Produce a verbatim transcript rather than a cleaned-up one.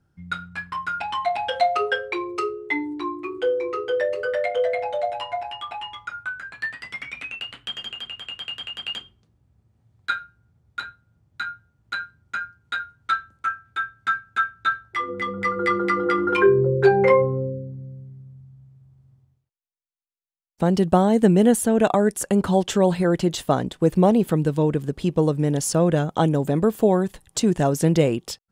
Funded by the Minnesota Arts and Cultural Heritage Fund with money from the vote of the people of Minnesota on November fourth, two thousand eight.